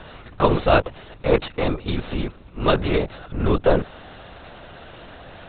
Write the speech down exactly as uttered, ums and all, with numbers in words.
कंसात H M E C मध्ये नूतन